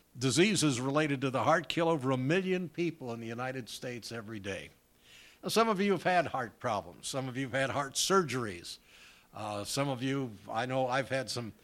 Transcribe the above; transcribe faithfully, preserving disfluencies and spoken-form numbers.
Diseases related to the heart kill over a million people in the United States every day. Now, some of you have had heart problems. Some of you have had heart surgeries. Uh, some of you, I know I've had some